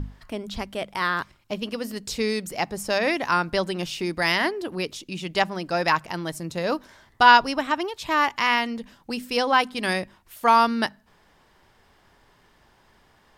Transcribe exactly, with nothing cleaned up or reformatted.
Can check it out. I think it was the Tubes episode, um, Building a Shoe Brand, which you should definitely go back and listen to. But we were having a chat and we feel like, you know, from